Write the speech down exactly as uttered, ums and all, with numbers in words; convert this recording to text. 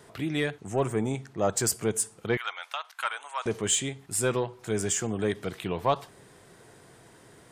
aprilie vor veni la acest preț reglementat, care nu va depăși zero virgulă treizeci și unu lei per kilowatt.